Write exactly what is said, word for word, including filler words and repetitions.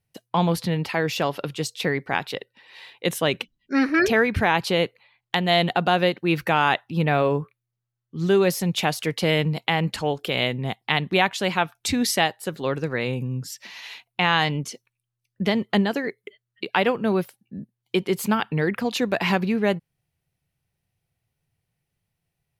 almost an entire shelf of just Terry Pratchett. It's like mm-hmm. Terry Pratchett, and then above it we've got, you know, Lewis and Chesterton and Tolkien, and we actually have two sets of Lord of the Rings. And then another, I don't know if it, it's not nerd culture, but have you read